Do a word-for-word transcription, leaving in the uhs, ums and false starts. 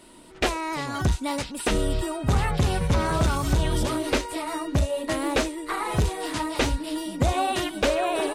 Now let me see you work it out on me. Down, baby.